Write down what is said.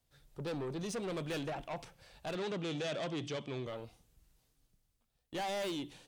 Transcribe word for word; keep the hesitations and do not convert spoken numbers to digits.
på den måde. Det er ligesom, når man bliver lært op. Er der nogen, der bliver lært op i et job nogle gange? Jeg er i,